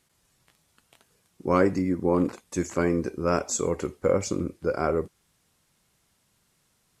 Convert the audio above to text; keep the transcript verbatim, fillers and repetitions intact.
Why do you want to find that sort of person? the Arab